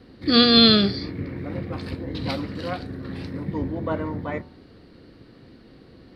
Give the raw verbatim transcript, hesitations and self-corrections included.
Hmm. Kasi plastic na yung gamit nila, yung tubo ba ng pipe.